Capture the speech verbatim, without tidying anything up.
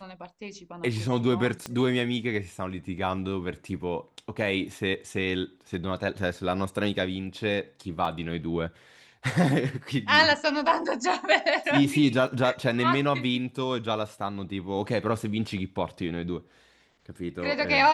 persone partecipano E a ci sono due, questo. pers- due mie amiche che si stanno litigando per tipo, ok, se, se, se Donatella, cioè, se la nostra amica vince, chi va di noi due? Ah, la Quindi, stanno dando già per sì, sì, già, già- cioè nemmeno ha vinto e già la stanno tipo, ok, però se vinci chi porti di noi due? Capito? Credo che Eh,